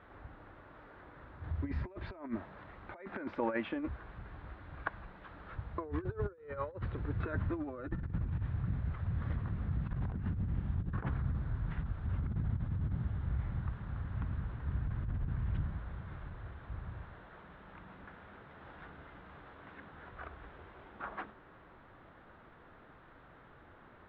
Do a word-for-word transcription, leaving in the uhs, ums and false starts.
We slipped some pipe insulation over the rails to protect the wood.